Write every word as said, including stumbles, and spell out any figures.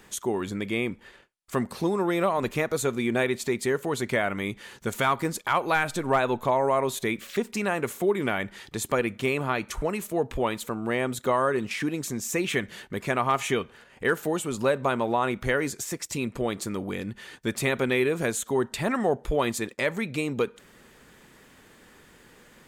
scorers in the game. From Clune Arena on the campus of the United States Air Force Academy, the Falcons outlasted rival Colorado State fifty-nine to forty-nine despite a game-high twenty-four points from Rams guard and shooting sensation McKenna Hofschild. Air Force was led by Milani Perry's sixteen points in the win. The Tampa native has scored ten or more points in every game but